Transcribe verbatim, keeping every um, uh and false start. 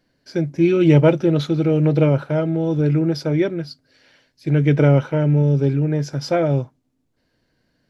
sentido, y aparte nosotros no trabajamos de lunes a viernes, sino que trabajamos de lunes a sábado.